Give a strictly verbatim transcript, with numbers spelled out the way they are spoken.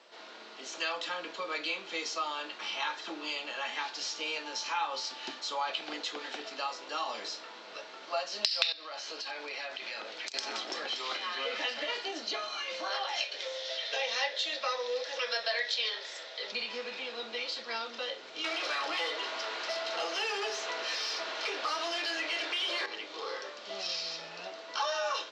It's now time to put my game face on. I have to win, and I have to stay in this house so I can win two hundred fifty thousand dollars. Let's enjoy the rest of the time we have together, because it's worth it. Because this is joy. I had to choose Babalu because I have a better chance of beating him in the elimination round, but even if I win, I lose, because Babalu doesn't get to be here anymore.